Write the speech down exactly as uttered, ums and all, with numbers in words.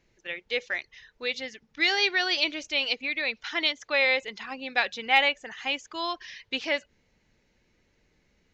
that are different, which is really, really interesting if you're doing Punnett squares and talking about genetics in high school, because